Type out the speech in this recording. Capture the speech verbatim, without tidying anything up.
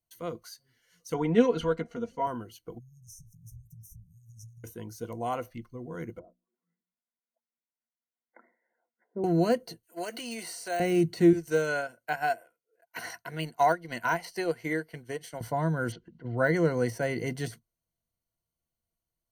folks. So we knew it was working for the farmers, but things that a lot of people are worried about. What what do you say to the, uh, I mean, argument? I still hear conventional farmers regularly say it just